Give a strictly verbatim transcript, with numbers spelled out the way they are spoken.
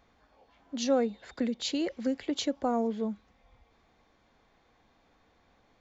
джой включи выключи паузу